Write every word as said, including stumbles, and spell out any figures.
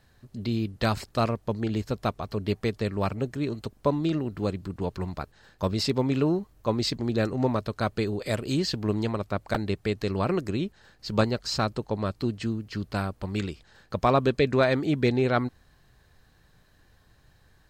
di daftar pemilih tetap atau D P T luar negeri untuk pemilu dua ribu dua puluh empat. Komisi Pemilu, Komisi Pemilihan Umum atau K P U R I sebelumnya menetapkan D P T luar negeri sebanyak satu koma tujuh juta pemilih. Kepala B P dua M I Beni Ram